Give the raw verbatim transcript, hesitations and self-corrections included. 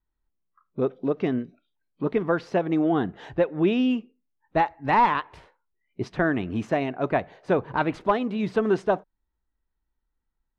Look, look in, look in verse seventy-one. That we, that that is turning. He's saying, okay, so I've explained to you some of the stuff